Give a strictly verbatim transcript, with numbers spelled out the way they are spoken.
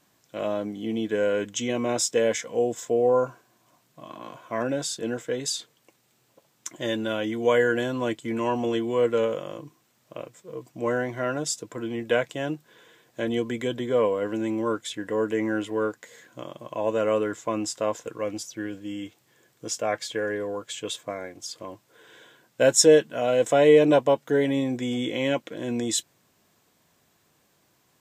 Um, you need a G M S zero four uh, harness interface, and uh, you wire it in like you normally would a, a, a wiring harness to put a new deck in, and you'll be good to go. Everything works. Your door dingers work. Uh, all that other fun stuff that runs through the the stock stereo works just fine. So that's it. Uh, if I end up upgrading the amp and the